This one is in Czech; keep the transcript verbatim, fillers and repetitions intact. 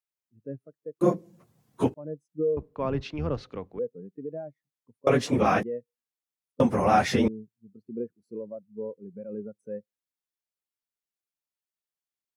Že to je fakt jako kopanec do koaličního rozkroku. Je to, že ty vydáš v koaliční vládě v tom prohlášení, že prostě budeš usilovat o liberalizaci